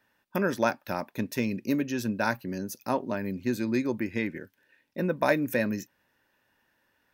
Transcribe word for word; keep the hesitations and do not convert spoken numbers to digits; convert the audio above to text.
Hunter's laptop contained images and documents outlining his illegal behavior and the Biden family's